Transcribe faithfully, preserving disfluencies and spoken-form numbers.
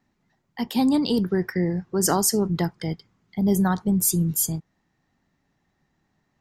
A Kenyan aid worker was also abducted and has not been seen since.